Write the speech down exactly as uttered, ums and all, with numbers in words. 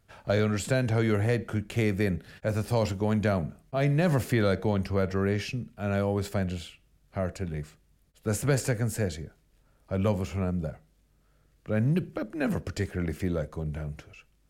I understand how your head could cave in at the thought of going down. I never feel like going to adoration, and I always find it hard to leave. So that's the best I can say to you. I love it when I'm there. But I n- I never particularly feel like going down to it.